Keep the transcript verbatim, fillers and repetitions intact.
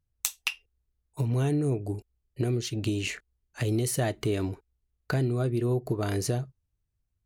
Omwana ogu n'omushigajo aine esaati emwe kandi niwe abaire ow'okubanza